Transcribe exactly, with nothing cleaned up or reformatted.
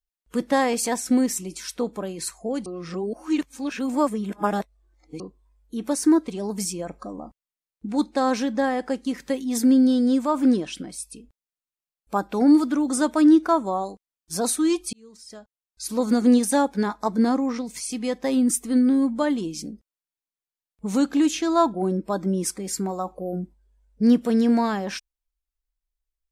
Пытаясь осмыслить, что происходит, и посмотрел в зеркало, будто ожидая каких-то изменений во внешности. Потом вдруг запаниковал, засуетился, словно внезапно обнаружил в себе таинственную болезнь. Выключил огонь под миской с молоком, не понимая,